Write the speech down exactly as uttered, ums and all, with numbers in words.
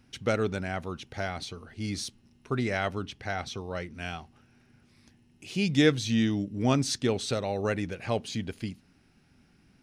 better than average passer. He's pretty average passer right now. He gives you one skill set already that helps you defeat